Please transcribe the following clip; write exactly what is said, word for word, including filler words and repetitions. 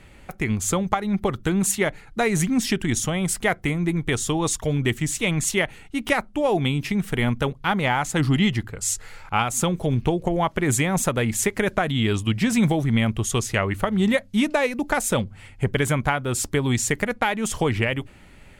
Atenção para a importância das instituições que atendem pessoas com deficiência e que atualmente enfrentam ameaças jurídicas. A ação contou com a presença das Secretarias do Desenvolvimento Social e Família e da Educação, representadas pelos secretários Rogério